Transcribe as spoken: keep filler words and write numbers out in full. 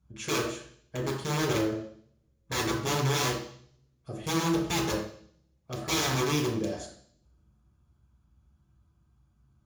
church and the Canada by the dim light of him in the pulpit, of her on the reading desk.